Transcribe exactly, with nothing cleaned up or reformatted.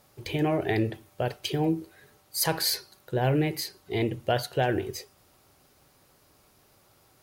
tenor and baritone sax, clarinet, and bass clarinet.